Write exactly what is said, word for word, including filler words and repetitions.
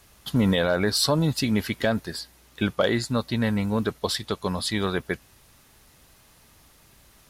Los minerales son insignificantes, el país no tiene ningún depósito conocido de petróleo.